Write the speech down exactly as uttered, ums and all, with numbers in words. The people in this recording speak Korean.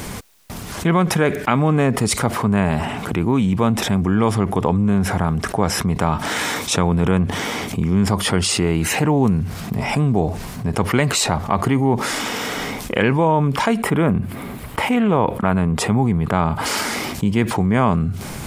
일 번 트랙 아모네 데시카포네, 그리고 이 번 트랙 물러설 곳 없는 사람 듣고 왔습니다. 자, 오늘은 윤석철 씨의 이 새로운 행보, 네, 더 블랭크샵. 아, 그리고 앨범 타이틀은 테일러라는 제목입니다. 이게 보면